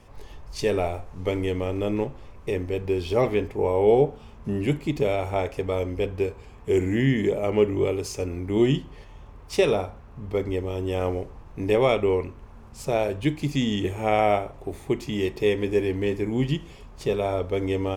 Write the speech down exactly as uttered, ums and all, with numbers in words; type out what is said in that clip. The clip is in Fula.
cela bange ma nanno e bedde Jean vingt-trois o jukkita ha keɓa bedde rue Amadou Alassane Ndoye cela bange ma ñaamo ndewa ɗon sa jukkiti ha ko foti e temedere métre uji cela bange ma